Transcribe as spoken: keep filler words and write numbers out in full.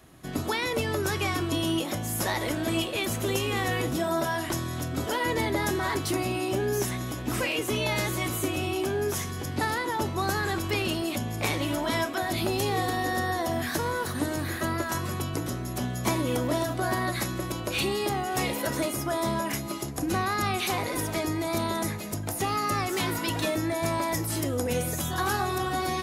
When you look at me, suddenly it's clear you're burning up my dreams, crazy as it seems. I don't wanna be anywhere but here. Anywhere but here is the place where my head is spinning. Time is beginning to race away.